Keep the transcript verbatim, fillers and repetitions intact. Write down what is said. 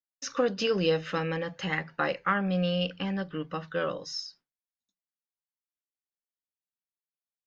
Cordelia from an attack by Armini and a group of girls.